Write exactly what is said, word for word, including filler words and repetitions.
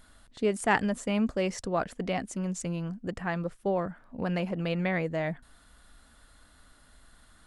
She had sat in the same place to watch the dancing and singing the time before, when they had made merry there.